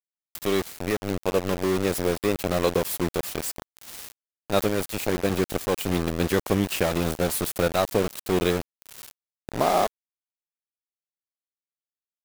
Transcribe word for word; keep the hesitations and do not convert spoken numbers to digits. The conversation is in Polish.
w których w jednym podobno były niezłe zdjęcia na lodowcu i to wszystko. Natomiast dzisiaj będzie trochę o czym innym. Będzie o komiksie Alien versus Predator, który ma